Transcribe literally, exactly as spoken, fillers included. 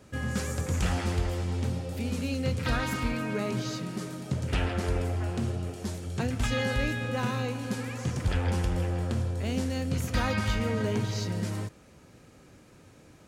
Feeding a conspiration until it dies. Enemy calculation.